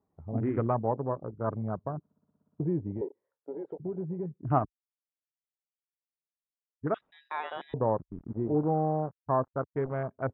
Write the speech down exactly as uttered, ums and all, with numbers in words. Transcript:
ਹਾਲਾਂਕਿ ਗੱਲਾਂ ਬਹੁਤ ਕਰਨੀਆਂ ਆਪਾਂ। ਤੁਸੀਂ ਸੀਗੇ ਤੁਸੀਂ ਸੁੱਖੂ 'ਚ ਸੀਗੇ? ਹਾਂ, ਜਿਹੜਾ ਦੌਰ ਸੀ ਉਦੋਂ ਖਾਸ ਕਰਕੇ ਮੈਂ ਐਸ